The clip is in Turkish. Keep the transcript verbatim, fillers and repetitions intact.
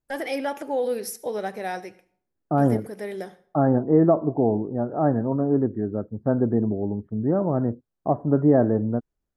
Zaten evlatlık oğluyuz olarak herhalde bildiğim Aynen. kadarıyla. Aynen evlatlık oğlu, yani aynen ona öyle diyor zaten, sen de benim oğlumsun diyor ama hani aslında diğerlerinden